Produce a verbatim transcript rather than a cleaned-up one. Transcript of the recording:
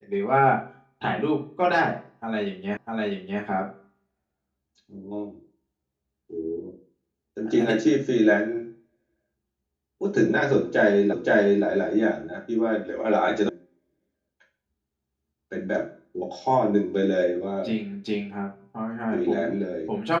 หรือว่าถ่ายรูปก็ได้อะไรอย่างเงี้ยอะไรอย่างเงี้ยครับอ๋อโอ้จริงๆอาชีพฟรีแลนซ์พูดถึงน่าสนใจสนใจหลายๆอย่างนะพี่ว่าเดี๋ยวเราอาจจะเป็นแบบหัวข้อหนึ่งไปเลยว่าจริงจริงครับเพราะใช่ฟรีแลนซ์เลยผมชอบ